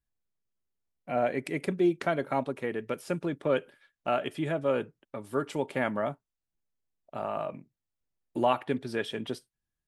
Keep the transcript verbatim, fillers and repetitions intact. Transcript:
Uh, it, it can be kind of complicated, but simply put, uh, if you have a, a virtual camera um, locked in position, just